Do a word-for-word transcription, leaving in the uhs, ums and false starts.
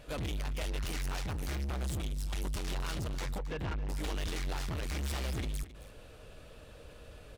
Me, I get the kids like I'm fresh by the sweets. Put up your hands and pick up the dance. You wanna live life on a good salary.